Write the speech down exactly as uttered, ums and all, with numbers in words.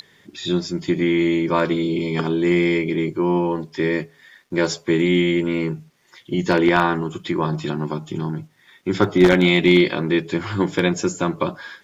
si sono sentiti i vari Allegri, Conte, Gasperini, Italiano, tutti quanti l'hanno fatti i nomi. Infatti i Ranieri hanno detto in una conferenza stampa